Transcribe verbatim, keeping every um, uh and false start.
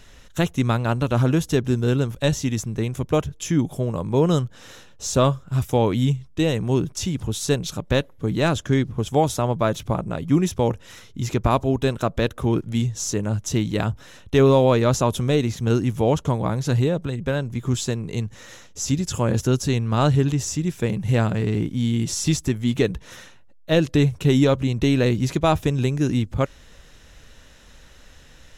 rigtig mange andre, der har lyst til at blive medlem af Citizen Dane for blot tyve kroner om måneden, så får I derimod ti procent rabat på jeres køb hos vores samarbejdspartner Unisport. I skal bare bruge den rabatkode, vi sender til jer. Derudover er I også automatisk med i vores konkurrencer her. Blandt andet vi kunne sende en City-trøje afsted til en meget heldig City-fan her øh, i sidste weekend. Alt det kan I også blive en del af. I skal bare finde linket i pod.